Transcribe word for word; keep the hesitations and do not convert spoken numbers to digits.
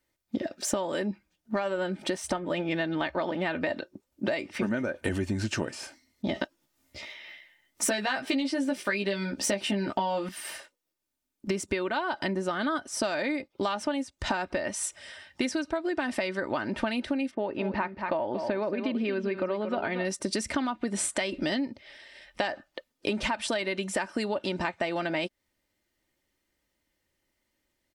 Yeah, solid. Rather than just stumbling in and like rolling out of bed. Like, remember, everything's a choice. Yeah. So that finishes the freedom section of this builder and designer. So last one is purpose. This was probably my favorite one, twenty twenty-four impact, impact goals. goals. So what so we did what here was we got all of the owners to just come up with a statement that encapsulated exactly what impact they want to make.